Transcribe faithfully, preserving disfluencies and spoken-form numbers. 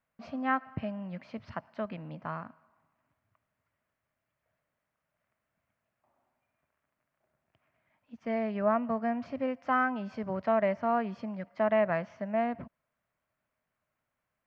신약 백육십사 쪽입니다. 이제 요한복음 십일 장 이십오 절에서 이십육 절의 말씀을